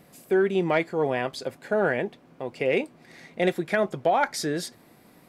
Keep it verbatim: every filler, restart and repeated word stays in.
thirty microamps of current, okay? And if we count the boxes,